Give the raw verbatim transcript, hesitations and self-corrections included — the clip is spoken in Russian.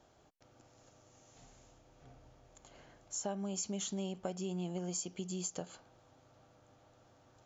самые смешные падения велосипедистов